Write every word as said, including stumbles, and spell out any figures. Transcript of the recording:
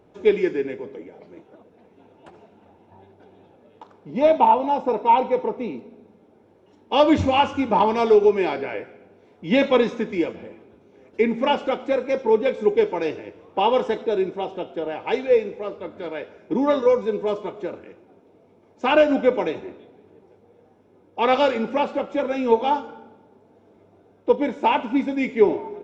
के लिए देने को तैयार नहीं। यह भावना सरकार के प्रति अविश्वास की भावना लोगों में आ जाए, यह परिस्थिति अब है। इंफ्रास्ट्रक्चर के प्रोजेक्ट्स रुके पड़े हैं, पावर सेक्टर इंफ्रास्ट्रक्चर है, हाईवे इंफ्रास्ट्रक्चर है, रूरल रोड्स इंफ्रास्ट्रक्चर है, सारे रुके पड़े हैं। और अगर इंफ्रास्ट्रक्चर नहीं होगा तो फिर साठ फीसदी क्यों